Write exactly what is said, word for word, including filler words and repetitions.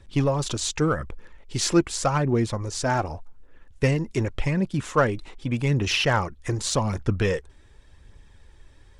He lost a stirrup. He slipped sideways on the saddle. Then, in a panicky fright, he began to shout and saw at the bit.